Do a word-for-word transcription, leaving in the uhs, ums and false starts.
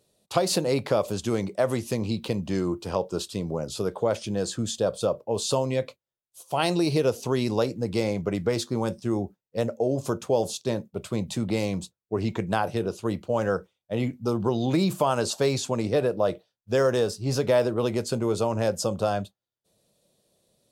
Tyson Acuff is doing everything he can do to help this team win. So the question is, who steps up? Osoniuk finally hit a three late in the game, but he basically went through an oh for twelve stint between two games where he could not hit a three-pointer. And he, the relief on his face when he hit it, like, there it is. He's a guy that really gets into his own head sometimes.